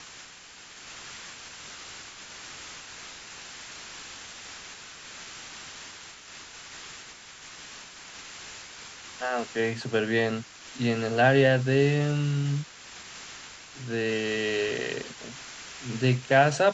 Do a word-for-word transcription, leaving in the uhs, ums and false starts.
Ah, ok, súper bien. Y en el área de, mm, de, de casa,